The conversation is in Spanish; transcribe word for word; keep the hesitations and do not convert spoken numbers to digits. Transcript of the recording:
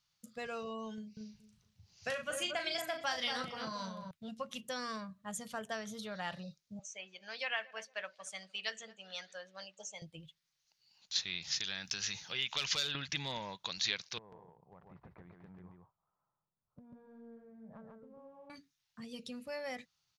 Pero... Pero pues sí, también está padre, ¿no? Como un poquito hace falta a veces llorarle. No sé, no llorar pues, pero pues sentir el sentimiento, es bonito sentir. Sí, sí, la neta sí. Oye, ¿y cuál fue el último concierto o artista que viste en vivo? Ay, ¿a quién fue a ver?